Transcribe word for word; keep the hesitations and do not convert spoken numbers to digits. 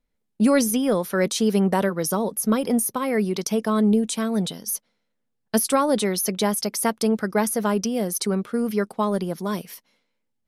Your zeal for achieving better results might inspire you to take on new challenges. Astrologers suggest accepting progressive ideas to improve your quality of life.